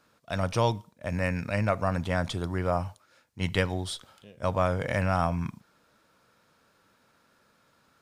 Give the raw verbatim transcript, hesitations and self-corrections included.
and I jogged, and then I ended up running down to the river near Devil's yeah. Elbow, and um,